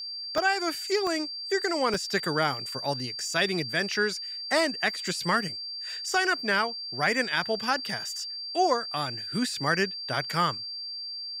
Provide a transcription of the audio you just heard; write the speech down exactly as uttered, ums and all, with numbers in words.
But I have a feeling you're going to want to stick around for all the exciting adventures and extra smarting. Sign up now right in Apple Podcasts or on who smarted dot com.